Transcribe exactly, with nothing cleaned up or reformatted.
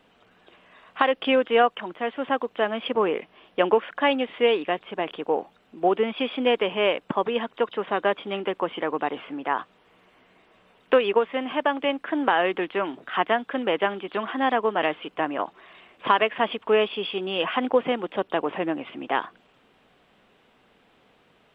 하르키우 지역 경찰 수사국장은 십오일 영국 스카이뉴스에 이같이 밝히고 모든 시신에 대해 법의학적 조사가 진행될 것이라고 말했습니다. 또 이곳은 해방된 큰 마을들 중 가장 큰 매장지 중 하나라고 말할 수 있다며 사백사십구의 시신이 한 곳에 묻혔다고 설명했습니다.